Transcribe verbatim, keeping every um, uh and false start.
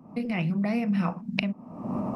Cái ngày hôm đấy em học em